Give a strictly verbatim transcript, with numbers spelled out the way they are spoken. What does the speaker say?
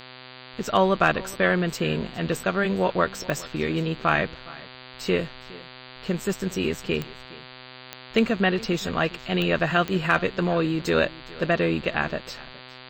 It's all about experimenting and discovering what works best for your unique vibe. two. Consistency is key. Think of meditation like any other healthy habit. The more you do it, the better you get at it.